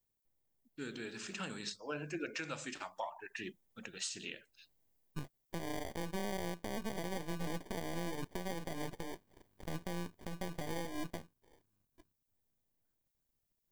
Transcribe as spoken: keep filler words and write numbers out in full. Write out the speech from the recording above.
对对对，非常有意思。我感觉这个真的非常棒，这这一这个系列。